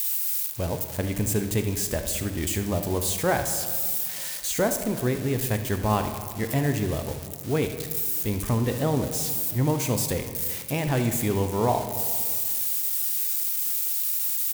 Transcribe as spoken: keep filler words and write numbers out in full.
Well, have you considered taking steps to reduce your level of stress? Stress can greatly affect your body, your energy level, weight, being prone to illness, your emotional state, and how you feel overall.